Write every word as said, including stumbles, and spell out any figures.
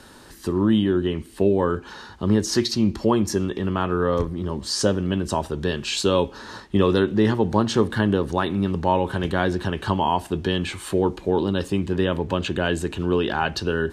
three or game four, um, he had sixteen points in, in a matter of, you know, seven minutes off the bench. So, you know, they have a bunch of kind of lightning in the bottle kind of guys that kind of come off the bench for Portland. I think that they have a bunch of guys that can really add to their